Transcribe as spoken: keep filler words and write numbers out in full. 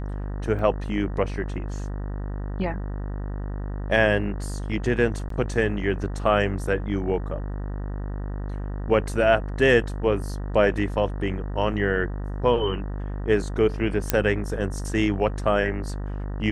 to help you brush your teeth. Yeah. And you didn't put in your the times that you woke up. What the app did was, by default being on your phone, is go through the settings and see what times